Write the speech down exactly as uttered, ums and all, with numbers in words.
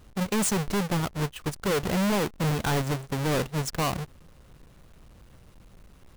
And Asa did that which was good and right in the eyes of the Lord his God.